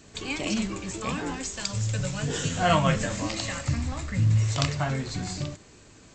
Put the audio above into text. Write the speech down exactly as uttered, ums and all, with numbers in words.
Okay. To explore ourselves for the one I don't like that one. Sometimes it's just